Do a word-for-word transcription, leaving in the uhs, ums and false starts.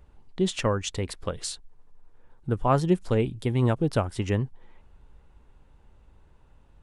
discharge takes place. The positive plate giving up its oxygen